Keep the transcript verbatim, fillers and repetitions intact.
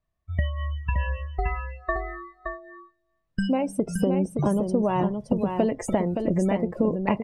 Most citizens are not aware of the full extent of the medical,